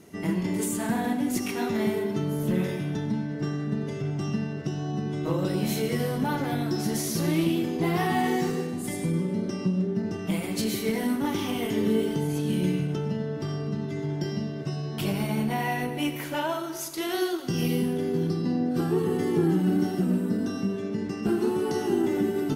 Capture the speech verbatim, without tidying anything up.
and the sun is coming through. Boy, you fill my lungs with sweetness, and you fill my head with you. Can I be close to you? Ooh.